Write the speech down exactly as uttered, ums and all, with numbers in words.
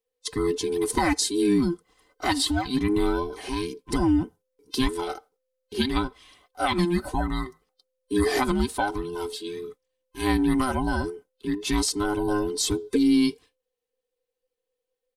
discouraging. And if that's you, I just want you to know, hey, don't give up. You know, I'm in your corner. Your Heavenly Father loves you. And you're not alone. You're just not alone. So be